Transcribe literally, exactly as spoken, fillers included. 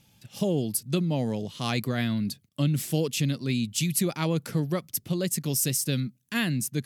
hold the moral high ground. Unfortunately, due to our corrupt political system and the